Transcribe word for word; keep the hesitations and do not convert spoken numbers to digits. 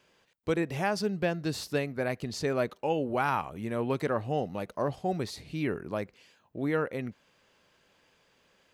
But it hasn't been this thing that I can say like, oh, wow, you know, look at our home. Like our home is here. Like we are in